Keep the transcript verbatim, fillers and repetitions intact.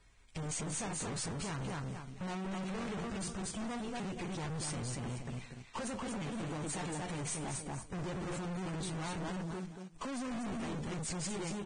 È insensato o sappiamo, ma una migliore prospettiva che ripetiamo sempre. Cosa permette di alzare la testa o di approfondire lo sguardo? Cosa aiuta a impreziosire